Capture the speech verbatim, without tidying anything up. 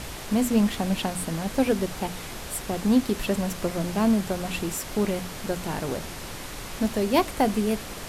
My zwiększamy szanse na to, żeby te składniki przez nas pożądane do naszej skóry dotarły. No to jak ta dieta,